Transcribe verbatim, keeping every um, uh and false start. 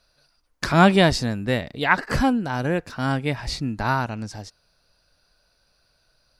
강하게 하시는데 약한 나를 강하게 하신다라는 사실.